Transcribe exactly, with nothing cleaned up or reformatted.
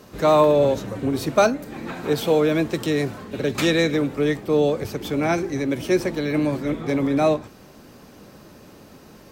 Caos municipal, eso obviamente que requiere de un proyecto excepcional y de emergencia que le hemos denominado